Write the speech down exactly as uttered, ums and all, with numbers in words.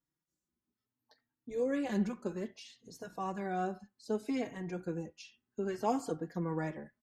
Yuri Andrukhovych is the father of Sofia Andrukhovych, who has also become a writer.